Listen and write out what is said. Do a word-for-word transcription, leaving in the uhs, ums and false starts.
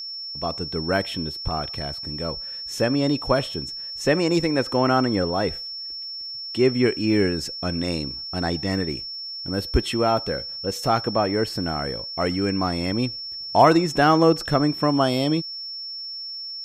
about the direction this podcast can go. Send me any questions. Send me anything that's going on in your life. Give your ears a name, an identity, and let's put you out there. Let's talk about your scenario. Are you in Miami? Are these downloads coming from Miami?